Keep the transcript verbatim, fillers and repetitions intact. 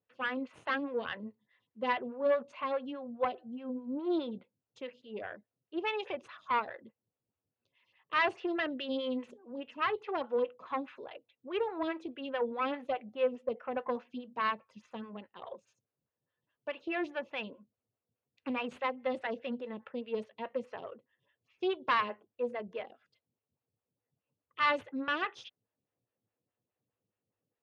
Find someone that will tell you what you need to hear, even if it's hard. As human beings, we try to avoid conflict. We don't want to be the ones that gives the critical feedback to someone else. But here's the thing, and I said this, I think, in a previous episode. Feedback is a gift. As much